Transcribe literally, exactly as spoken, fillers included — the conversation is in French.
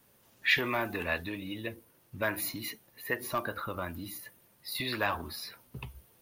Chemin de la Delisle, vingt-six, sept cent quatre-vingt-dix Suze-la-Rousse